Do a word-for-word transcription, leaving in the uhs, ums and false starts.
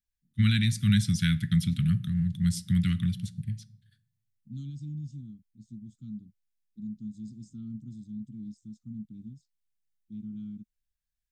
¿Cómo le harías con eso? O sea, te consulto, ¿no? ¿Cómo, cómo, es, cómo te va con las pasantías? No las he iniciado, estoy buscando. Pero entonces estaba en proceso de entrevistas con empresas, pero la verdad